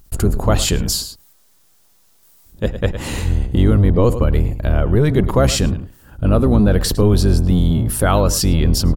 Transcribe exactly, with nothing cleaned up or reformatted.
with questions. You and me both, buddy. Uh, really good question. Another one that exposes the fallacy in some